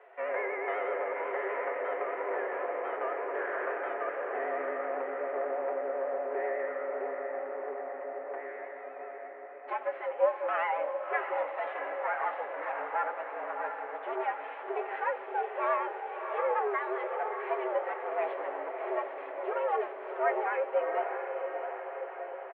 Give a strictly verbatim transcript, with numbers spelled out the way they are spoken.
Jefferson is my personal obsession for also having brought up at the University of Virginia because he has, in the knowledge of penning the Declaration of Independence, doing an extraordinary thing that